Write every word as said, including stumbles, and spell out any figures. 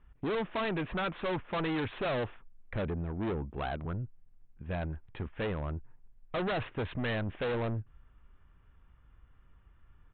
"You'll find it's not so funny yourself," cut in the real Gladwin. Then, to Phelan, "Arrest this man, Phelan."